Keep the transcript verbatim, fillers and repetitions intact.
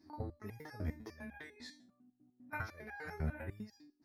completamente la nariz, alrededor de la nariz